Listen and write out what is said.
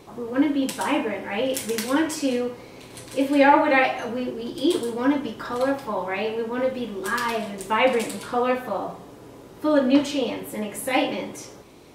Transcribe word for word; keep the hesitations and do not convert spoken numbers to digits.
We want to be vibrant, right? We want to, if we are what I, we, we eat, we want to be colorful, right? We want to be live and vibrant and colorful, full of nutrients and excitement.